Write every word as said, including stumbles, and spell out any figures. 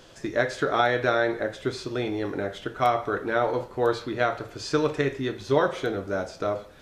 The extra iodine, extra selenium, and extra copper. Now, of course, we have to facilitate the absorption of that stuff